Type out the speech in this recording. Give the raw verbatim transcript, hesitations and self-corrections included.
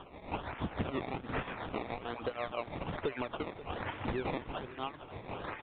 And uh, pretty much it. You,